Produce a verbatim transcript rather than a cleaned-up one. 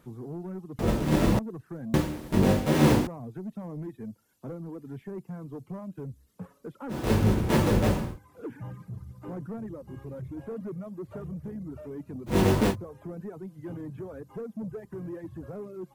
We're all over the place. I've got a friend. Every time I meet him, I don't know whether to shake hands or plant him. It's my granny loved this one, actually. It's entered number seventeen this week in the top twenty. I think you're going to enjoy it. Desmond Dekker and the Aces. Hello.